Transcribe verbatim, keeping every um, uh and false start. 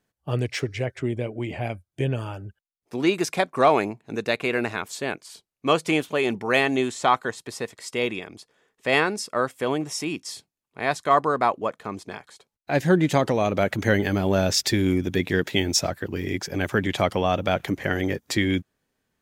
on the trajectory that we have been on. The league has kept growing in the decade and a half since. Most teams play in brand new soccer-specific stadiums. Fans are filling the seats. I asked Garber about what comes next. I've heard you talk a lot about comparing M L S to the big European soccer leagues, and I've heard you talk a lot about comparing it to